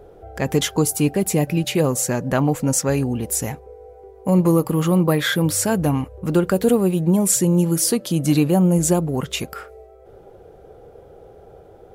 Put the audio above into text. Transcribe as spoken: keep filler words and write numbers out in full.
Коттедж Кости и Кати отличался от домов на своей улице. Он был окружен большим садом, вдоль которого виднелся невысокий деревянный заборчик.